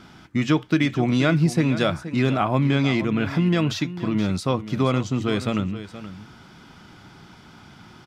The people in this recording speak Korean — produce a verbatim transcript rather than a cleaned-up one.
유족들이 동의한 희생자 칠십구 명의 이름을 한 명씩 부르면서 기도하는 순서에서는